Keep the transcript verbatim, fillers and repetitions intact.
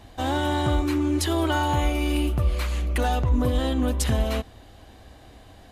เท่าไรกลับเหมือนว่าเธอ